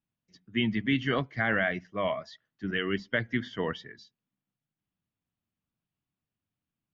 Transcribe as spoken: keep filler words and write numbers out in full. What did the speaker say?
The individual Karaite laws to their respective sources.